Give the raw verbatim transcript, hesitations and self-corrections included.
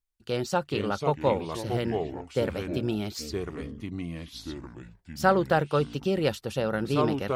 sakilla kokous, hen, tervehti mies. Salu tarkoitti kirjastoseuran viime kertaa.